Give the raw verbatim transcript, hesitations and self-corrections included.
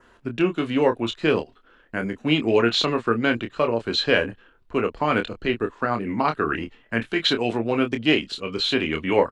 The Duke of York was killed, and the Queen ordered some of her men to cut off his head, put upon it a paper crown in mockery, and fix it over one of the gates of the city of York.